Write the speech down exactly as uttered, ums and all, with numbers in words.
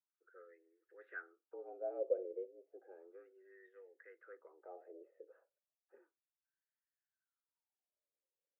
可以，我想多重账号管理的意思，可能就意思是说我可以推广告的意思吧。